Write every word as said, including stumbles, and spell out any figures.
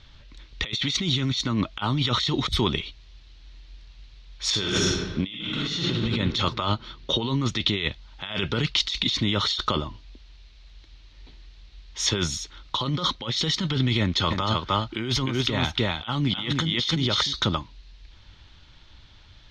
Тайшвичны яңшның аң яхшы ұхсулы. Siz ne qilishni bilmagan chaqda qo'lingizdagi har bir kichik ishni yaxshi qiling. Siz qandoq boshlashni bilmagan chaqda o'zingizga eng yaqin ishni yaxshi qiling.